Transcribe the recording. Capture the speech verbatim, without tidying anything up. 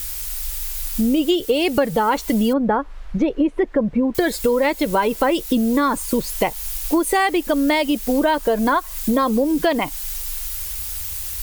मिगी एह् बर्दाश्त निं होंदा जे इस कंप्यूटर स्टोरै च वाईफाई इन्ना सुस्त ऐ। कुसै बी कम्मै गी पूरा करना नामुमकन ऐ।